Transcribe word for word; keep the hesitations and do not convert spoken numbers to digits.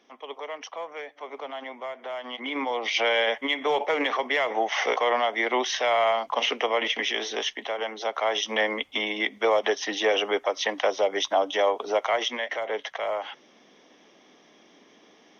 Podgorączkowy po wykonaniu badań, mimo że nie było pełnych objawów koronawirusa, konsultowaliśmy się ze szpitalem zakaźnym i była decyzja, żeby pacjenta zawieźć na oddział zakaźny. Karetka